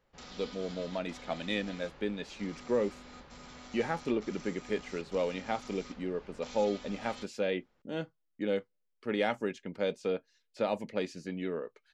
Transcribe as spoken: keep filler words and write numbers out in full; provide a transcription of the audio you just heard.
that more and more money's coming in and there's been this huge growth, you have to look at the bigger picture as well, and you have to look at Europe as a whole, and you have to say, eh, you know, pretty average compared to, to other places in Europe.